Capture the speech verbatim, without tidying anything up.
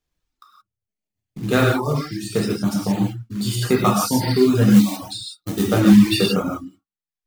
Gavroche, jusqu'à cet instant, distrait par cent choses animantes, n'avait pas même vu cet homme.